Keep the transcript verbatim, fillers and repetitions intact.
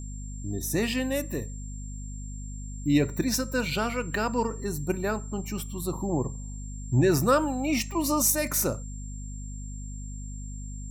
Не се женете! И актрисата Жажа Габор е с брилянтно чувство за хумор. Не знам нищо за секса!